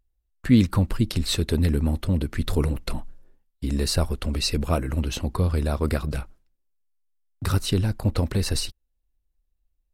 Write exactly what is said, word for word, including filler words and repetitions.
Puis il comprit qu'il se tenait le menton depuis trop longtemps. Il laissa retomber ses bras le long de son corps et la regarda. Graziella contemplait sa cicatrice.